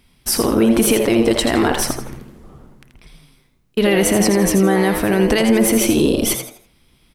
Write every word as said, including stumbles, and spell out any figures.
veintisiete, veintiocho de marzo. Y regresé hace una semana, fueron tres meses y